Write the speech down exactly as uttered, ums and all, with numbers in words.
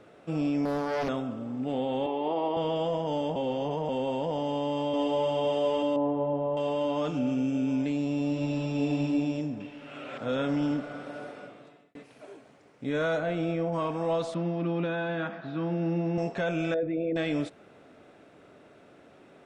ولا الضالين آمين. يا أيها الرسول لا يحزنك الذين يسلمون